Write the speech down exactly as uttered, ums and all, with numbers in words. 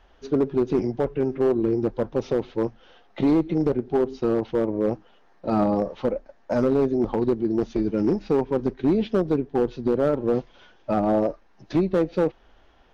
is going to play an important role in the purpose of uh, creating the reports uh, for uh, uh, for analyzing how the business is running. So for the creation of the reports, there are uh, uh, three types of